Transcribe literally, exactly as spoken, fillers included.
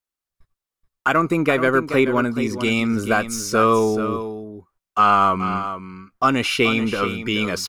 I don't think I've don't ever think played I've one ever of these games, games that's so um, um unashamed, unashamed of being a